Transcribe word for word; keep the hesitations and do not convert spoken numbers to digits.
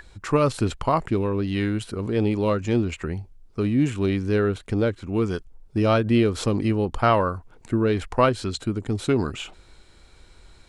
Trust is popularly used of any large industry, though usually there is connected with it the idea of some evil power to raise prices to the consumers.